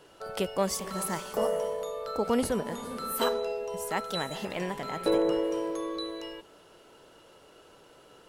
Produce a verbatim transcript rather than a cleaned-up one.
結婚してください。お、ここに住む？さ、さっきまで夢の中で会ってたよ。